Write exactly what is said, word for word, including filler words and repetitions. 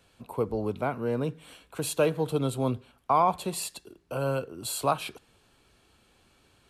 quibble with that, really. Chris Stapleton has won Artist uh, slash